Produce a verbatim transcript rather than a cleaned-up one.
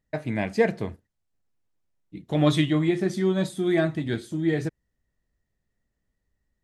la final, ¿cierto? Y como si yo hubiese sido un estudiante, yo estuviese